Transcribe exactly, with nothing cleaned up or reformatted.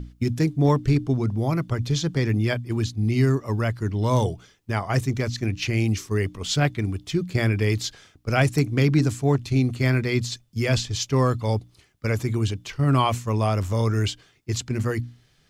You'd think more people would want to participate, and yet it was near a record low. Now, I think that's going to change for April second with two candidates, but I think maybe the fourteen candidates, yes, historical, but I think it was a turnoff for a lot of voters. It's been a very